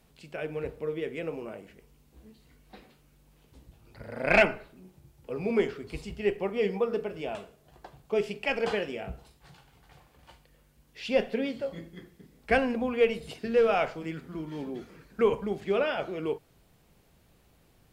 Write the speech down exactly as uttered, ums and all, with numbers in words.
Čítajmo nepodobě v jenom unájži. Ram! Ol mumeshu, che si tira podobě v molde perdial. Coi si cadre perdial. Si è truito, can bulgari levašu di lu lu lu, lu lu fiolašu, lu.